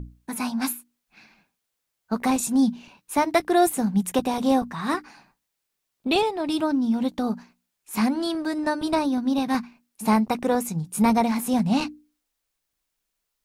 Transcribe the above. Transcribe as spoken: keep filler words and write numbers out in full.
ございます。お返しにサンタクロースを見つけてあげようか？例の理論によると、さんにんぶんの未来を見ればサンタクロースにつながるはずよね。